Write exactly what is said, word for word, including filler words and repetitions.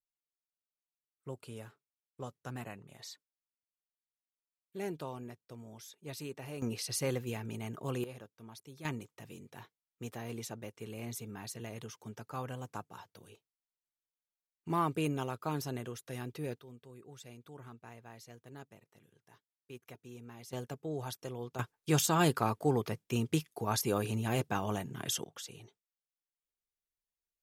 Lukija Lotta Merenmies. Lentoonnettomuus ja siitä hengissä selviäminen oli ehdottomasti jännittävintä, mitä Elisabetille ensimmäisellä eduskuntakaudella tapahtui. Maan pinnalla kansanedustajan työ tuntui usein turhanpäiväiseltä näpertelyltä, pitkäpiimäiseltä puuhastelulta, jossa aikaa kulutettiin pikkuasioihin ja epäolennaisuuksiin.